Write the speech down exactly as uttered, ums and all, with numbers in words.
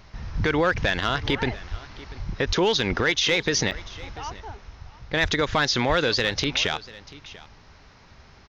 Good work then, huh? Keeping... The tool's in great shape, isn't it? Gonna have to go find some more of those at Antique Shop.